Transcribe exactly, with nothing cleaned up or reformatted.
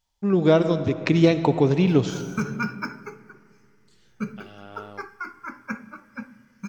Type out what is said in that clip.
Un lugar donde crían cocodrilos. Ah,